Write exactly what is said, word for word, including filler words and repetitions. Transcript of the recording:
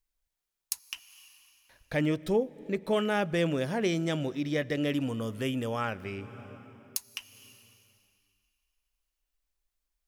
Kanyũtũ nĩ ko namba ĩmwe harĩ nyamũ iria ndeng'eri mũno thĩinĩ wa thĩ.